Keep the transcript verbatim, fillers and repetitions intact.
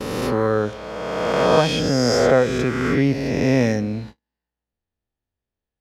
or questions start to creep in,